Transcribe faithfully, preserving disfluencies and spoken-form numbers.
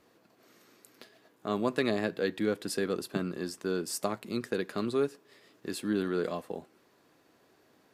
Um, one thing I, had, I do have to say about this pen is the stock ink that it comes with is really, really awful.